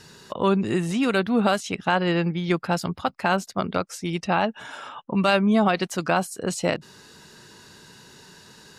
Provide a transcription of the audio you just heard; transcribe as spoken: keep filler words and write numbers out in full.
Und sie oder du hörst hier gerade den Videocast und Podcast von Docs Digital. Und bei mir heute zu Gast ist Herr